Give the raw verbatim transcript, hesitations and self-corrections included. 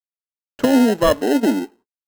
Tohu wabohu.